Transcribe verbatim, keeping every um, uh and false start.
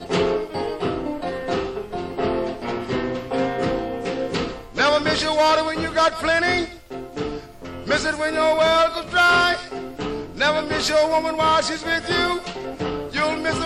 Never miss your water when you got plenty. Miss it when your well goes dry. Never miss your woman while she's with you. You'll miss